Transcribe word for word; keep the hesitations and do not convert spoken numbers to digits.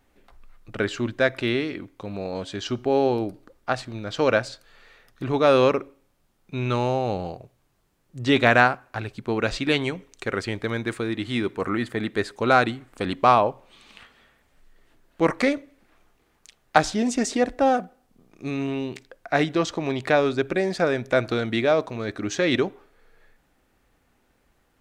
resulta que, como se supo hace unas horas, el jugador no llegará al equipo brasileño, que recientemente fue dirigido por Luis Felipe Scolari, Felipao. ¿Por qué? A ciencia cierta, mmm, hay dos comunicados de prensa, de, tanto de Envigado como de Cruzeiro,